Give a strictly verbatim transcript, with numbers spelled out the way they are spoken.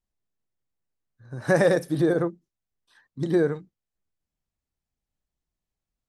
Evet biliyorum. Biliyorum.